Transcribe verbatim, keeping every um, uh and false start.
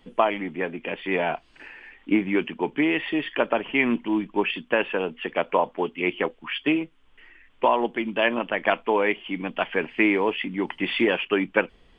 Πάλι διαδικασία ιδιωτικοποίησης, καταρχήν του είκοσι τέσσερα τοις εκατό από ό,τι έχει ακουστεί. Το άλλο πενήντα ένα τοις εκατό έχει μεταφερθεί ως ιδιοκτησία στο υπερ